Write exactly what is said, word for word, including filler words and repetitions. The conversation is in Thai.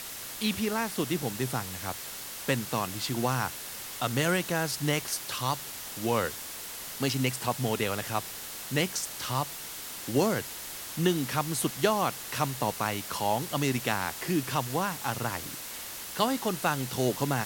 อี พี ล่าสุดที่ผมได้ฟังนะครับเป็นตอนที่ชื่อว่า America's Next Top Word ไม่ใช่ Next Top Model นะครับ Next Top Word หนึ่งคำสุดยอดคำต่อไปของอเมริกาคือคำว่าอะไรเขาให้คนฟังโทรเข้ามา